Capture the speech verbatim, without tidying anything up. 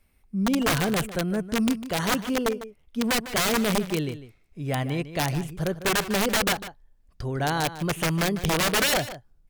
मी लहान असताना तुम्ही काय केले किंवा काय नाही केले याने काहीच फरक पडत नाही बाबा. थोडा आत्मसन्मान ठेवा बरं.